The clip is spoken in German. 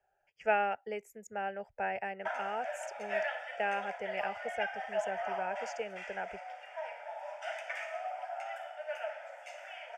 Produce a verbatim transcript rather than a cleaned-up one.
Ich war letztens mal noch bei einem Arzt und da hat er mir auch gesagt, ich muss auf die Waage stehen und dann habe ich